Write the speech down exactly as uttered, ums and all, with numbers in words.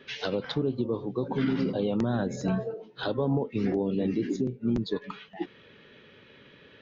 Abaturage bavuga ko muri aya mazi habamo ingona ndetse n'inzoka